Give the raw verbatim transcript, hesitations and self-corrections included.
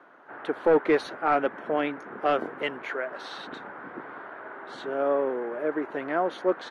to focus on the point of interest. So everything else looks